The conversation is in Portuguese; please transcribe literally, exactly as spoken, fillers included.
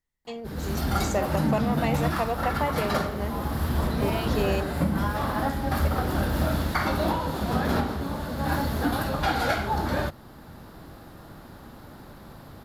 de, de certa forma, mas acaba atrapalhando, né? Porque